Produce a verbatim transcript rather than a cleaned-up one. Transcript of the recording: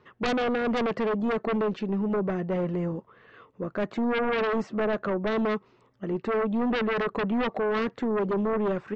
Bwana Nandi anatarajia kwenda nchini humo baadaye leo. Wakati huo huo, Rais Barack Obama alitoa ujumbe uliorekodiwa kwa watu wa Jamhuri ya Afrika